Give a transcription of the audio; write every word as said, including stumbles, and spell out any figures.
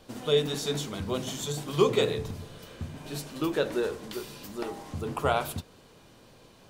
play this instrument, once you just look at it, just look at the, the, the, the craft.